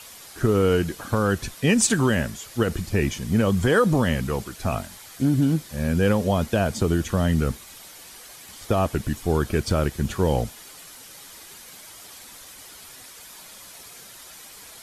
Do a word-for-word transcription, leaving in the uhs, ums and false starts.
could hurt Instagram's reputation, you know, their brand over time. Mm-hmm. And they don't want that, so they're trying to stop it before it gets out of control.